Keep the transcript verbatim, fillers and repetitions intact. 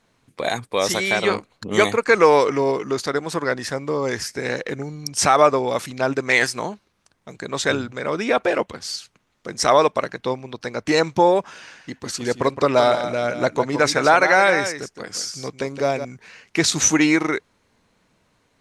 Pues, puedo Sí, sacar. yo, yo me- creo que lo, lo, lo estaremos organizando este, en un sábado a final de mes, ¿no? Aunque no sea el mero día, pero pues en sábado para que todo el mundo tenga tiempo y pues si Pues de si de pronto pronto la, la, la, la la, la comida se comida se alarga, alarga, este, este, pues no pues no tenga. tengan que sufrir